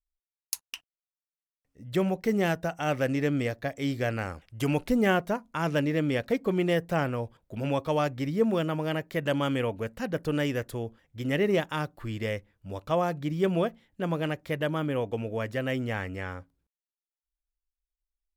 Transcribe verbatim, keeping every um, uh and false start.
Jomo Kenyatta athanire miaka eigana. Jomo Kenyatta athanire miaka ikumi na ĩtano kuma mwaka wa ngiri ĩmwe na magana kenda ma mĩrongo ĩtandatũ na ithatũ nginya rĩrĩa akuire mwaka wa ngiri ĩmwe na magana kenda ma mĩrongo mũgwanja na inyanya.